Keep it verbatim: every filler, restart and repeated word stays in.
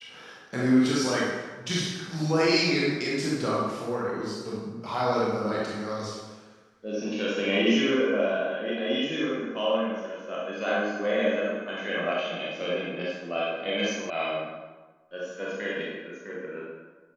And he was just like, just laying it into Doug Ford. It was the highlight of the night, to be honest. That's interesting. I usually, uh, I, I usually wasn't following this sort of stuff. Is I was away. I was at the country on election night, so I didn't miss the live. I missed the um. That's that's great. That, that's great that it